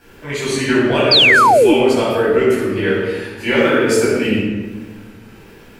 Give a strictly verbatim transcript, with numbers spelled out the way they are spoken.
I mean, you'll see here, one is just the flow is not very good through here. The other is that the